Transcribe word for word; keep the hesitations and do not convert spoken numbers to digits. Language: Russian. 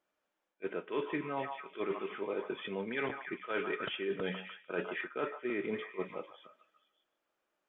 Это тот сигнал, который посылается всему миру при каждой очередной ратификации Римского статуса.